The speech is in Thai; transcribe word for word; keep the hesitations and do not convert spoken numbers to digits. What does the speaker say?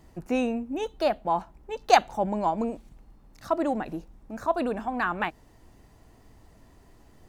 จริงนี่เก็บเหรอนี่เก็บของมึงเหรอมึงเข้าไปดูใหม่ดิมึงเข้าไปดูในห้องน้ำใหม่